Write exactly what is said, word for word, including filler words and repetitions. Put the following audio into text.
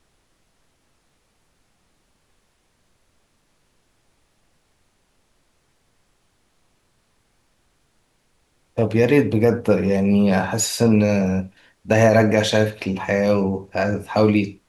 طب يا ريت بجد، يعني حاسس ان ده هيرجع شغفك للحياة وهتحاولي